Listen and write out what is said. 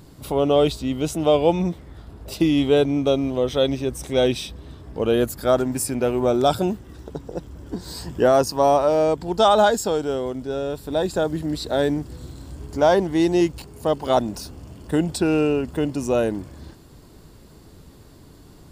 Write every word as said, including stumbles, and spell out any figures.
von euch, die wissen warum, die werden dann wahrscheinlich jetzt gleich oder jetzt gerade ein bisschen darüber lachen. Ja, es war äh, brutal heiß heute und äh, vielleicht habe ich mich ein klein wenig verbrannt. Könnte, könnte sein.